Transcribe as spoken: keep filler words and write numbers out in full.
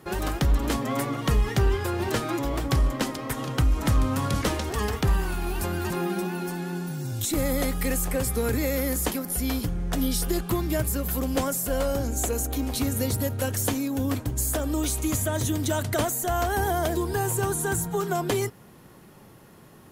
Ce crezi că-ți doresc eu ții? Nici de cum viață frumoasă, să schimb cincizeci de taxiuri, să nu știi să ajungi acasă. Dumnezeu să spună mine